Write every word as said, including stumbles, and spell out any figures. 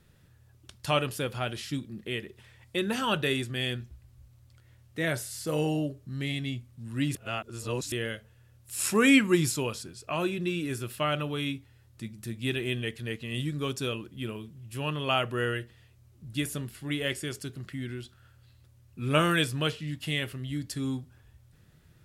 taught himself how to shoot and edit. And nowadays, man, there are so many resources there, free resources. All you need is to find a way to, to get an internet connection. And you can go to, you know, join a library, get some free access to computers, learn as much as you can from YouTube.